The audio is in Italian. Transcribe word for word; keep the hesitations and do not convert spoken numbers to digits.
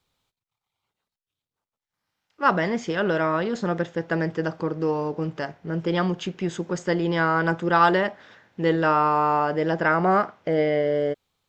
Va bene, sì, allora io sono perfettamente d'accordo con te. Manteniamoci più su questa linea naturale della, della trama. E